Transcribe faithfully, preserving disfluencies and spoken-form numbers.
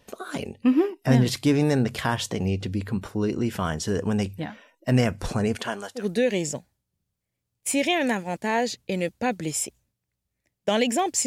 fine. Mm-hmm. And yeah. just giving them the cash they need to be completely fine so that when they, yeah. and they have plenty of time left. Pour deux raisons. Tirer un avantage et ne pas blesser. Dans l'exemple